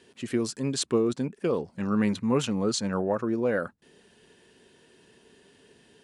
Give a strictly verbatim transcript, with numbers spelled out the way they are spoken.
She feels indisposed and ill and remains motionless in her watery lair.